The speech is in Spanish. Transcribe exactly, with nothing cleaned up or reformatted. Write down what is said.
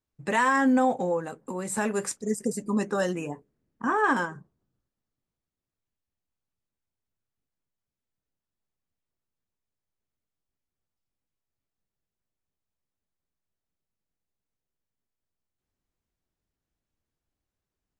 temprano o, la- o es algo express que se come todo el día? Ah,